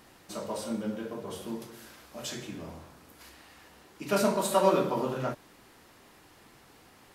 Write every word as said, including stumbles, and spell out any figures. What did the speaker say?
Zapasem będę po prostu oczekiwał. I to są podstawowe powody, dla